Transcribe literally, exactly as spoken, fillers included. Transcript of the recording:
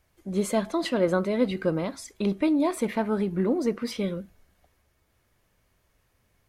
Dissertant sur les intérêts du commerce, il peigna ses favoris blonds et poussiéreux.